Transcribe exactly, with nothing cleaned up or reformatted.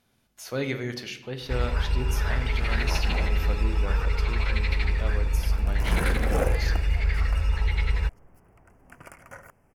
Zwei gewählte Sprecher, stets ein Journalisten und Verleger, vertreten die Arbeitsgemeinschaft.